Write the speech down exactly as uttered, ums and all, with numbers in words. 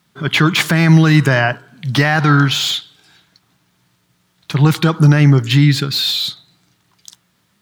a church family that gathers to lift up the name of Jesus.